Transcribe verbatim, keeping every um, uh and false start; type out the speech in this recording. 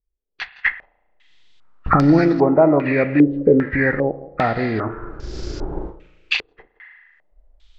Ang'wen go ndalo gi abich en piero ariyo.